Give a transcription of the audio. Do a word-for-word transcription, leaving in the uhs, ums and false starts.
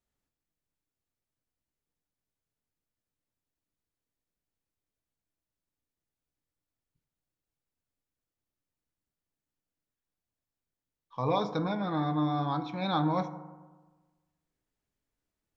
خلاص تمام، انا انا ما عنديش مانع، انا موافق.